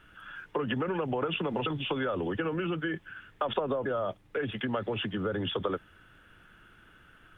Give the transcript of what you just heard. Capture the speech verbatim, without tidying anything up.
προκειμένου να μπορέσουν να προσέλθουν στο διάλογο. Και νομίζω ότι αυτά τα οποία έχει κλιμακώσει η κυβέρνηση στο τελευταίο